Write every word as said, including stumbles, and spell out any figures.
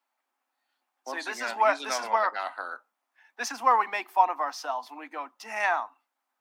Once See, this again, is where this is where got hurt. This is where we make fun of ourselves when we go, damn,